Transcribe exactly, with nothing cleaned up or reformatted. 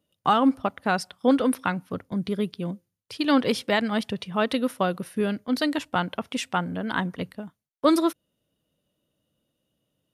eurem Podcast rund um Frankfurt und die Region. Thilo und ich werden euch durch die heutige Folge führen und sind gespannt auf die spannenden Einblicke. Unsere